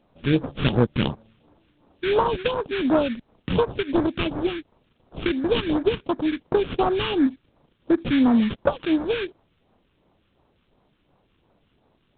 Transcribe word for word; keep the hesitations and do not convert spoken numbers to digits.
Moi, je Bob. Profite de l'occasion. C'est bien meilleur quand on le fait soi-même. Et tu n'en manges pas tes œufs.